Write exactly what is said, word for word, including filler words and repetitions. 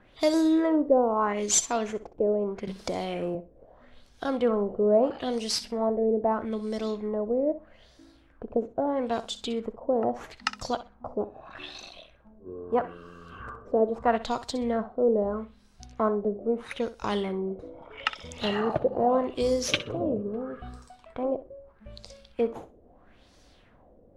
Hello guys, how's it going today? I'm doing great. I'm just wandering about in the middle of nowhere because I'm about to do the quest. Cluck, cluck. Yep. So I just gotta talk to Nahono on the Rooster Island. And Rooster Island is... Oh, dang it. It's